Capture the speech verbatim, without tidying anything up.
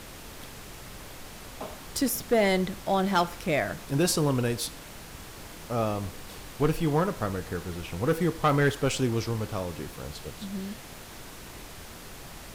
to spend on health care. And this eliminates, um, what if you weren't a primary care physician? What if your primary specialty was rheumatology, for instance? Mm-hmm.